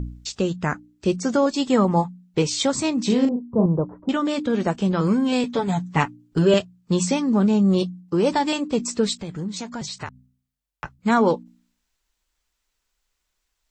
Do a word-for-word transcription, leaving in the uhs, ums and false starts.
していた鉄道事業も別所 せんじゅういってんろくキロメートル だけの運営となった上、にせんごねんに上田電鉄として分社化した。なお、